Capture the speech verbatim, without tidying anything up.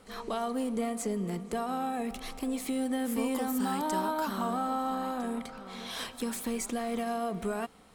While we dance in the dark, can you feel the beat of my heart? Your face light up bright.